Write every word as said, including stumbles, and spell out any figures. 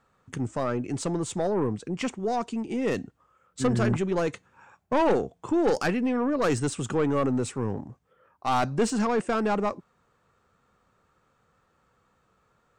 confined in some of the smaller rooms, and just walking in, sometimes mm-hmm. you'll be like, oh, cool, I didn't even realize this was going on in this room. Uh, this is how I found out about